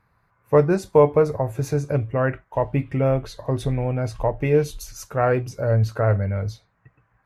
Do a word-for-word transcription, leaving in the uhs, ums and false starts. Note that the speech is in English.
For this purpose, offices employed copy clerks, also known as copyists, scribes, and scriveners.